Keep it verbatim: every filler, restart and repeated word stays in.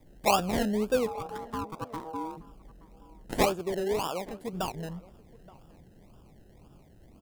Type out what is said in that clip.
ก่อนหน้านี้ก็ใครจะไปรู้ล่ะว่าเขาคิดแบบนั้น